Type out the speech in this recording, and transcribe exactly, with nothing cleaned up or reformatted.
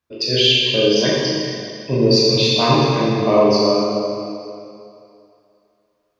Der Tisch voll Sekt und es entspannt einen Bausaal.